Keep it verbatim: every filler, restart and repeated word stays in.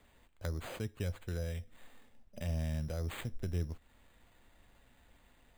I was sick yesterday, and I was sick the day before.